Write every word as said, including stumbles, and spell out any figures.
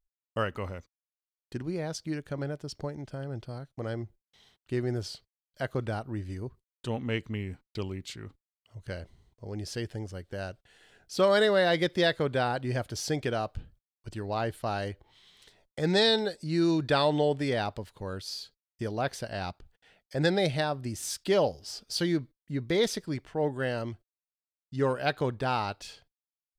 All right, go ahead. Did we ask you to come in at this point in time and talk when I'm giving this Echo Dot review? Don't make me delete you. Okay. Well, when you say things like that. So anyway, I get the Echo Dot. You have to sync it up with your Wi-Fi. And then you download the app, of course, the Alexa app. And then they have these skills. So you, you basically program your Echo Dot